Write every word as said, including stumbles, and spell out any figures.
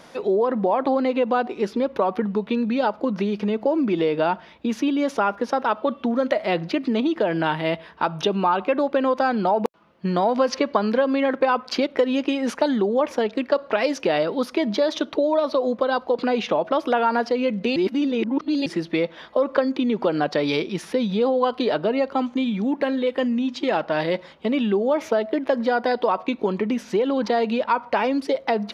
Overbought होने के बाद इसमें प्रॉफिट बुकिंग भी आपको देखने को मिलेगा, इसीलिए साथ के साथ आपको तुरंत एग्जिट नहीं करना है। अब जब मार्केट ओपन होता है नौ नौ बज के पंद्रह मिनट पे आप चेक करिए कि इसका लोअर सर्किट का प्राइस क्या है, उसके जस्ट थोड़ा सा ऊपर आपको अपना स्टॉप लॉस लगाना चाहिए डेली बेसिस पे और कंटिन्यू करना चाहिए। इससे ये होगा कि अगर यह कंपनी यू टर्न लेकर नीचे आता है यानी लोअर सर्किट तक जाता है तो आपकी क्वांटिटी सेल हो जाएगी, आप टाइम से